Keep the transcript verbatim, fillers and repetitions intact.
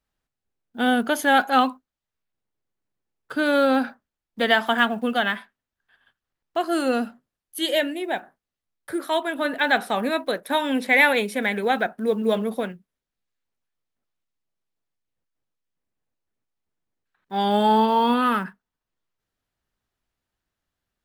เออก็แสดงว่าแล้วคือเดี๋ยวเดี๋ยวขอถามของคุณก่อนนะก็คือ จี เอ็ม นี่แบบคือเขาเป็นคนอันดับสองที่มาเปิดช่องชาแนลเองใช่ไหมหรือว่าแบบรวมรวมทุกคนอ๋อ